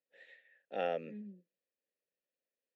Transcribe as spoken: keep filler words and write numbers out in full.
Um, Mm.